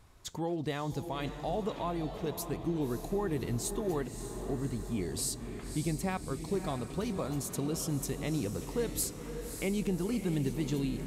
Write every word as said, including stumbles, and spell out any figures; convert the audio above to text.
Scroll down to find all the audio clips that Google recorded and stored over the years. You can tap or click on the play buttons to listen to any of the clips, and you can delete them individually